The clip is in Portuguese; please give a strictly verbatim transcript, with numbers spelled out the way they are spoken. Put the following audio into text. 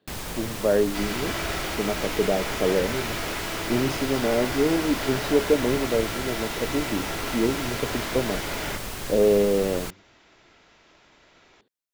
um barzinho, uma faculdade falando, né? E no ensino médio, a gente ia também no barzinho, mas não pra beber. E eu nunca fui tomar. É...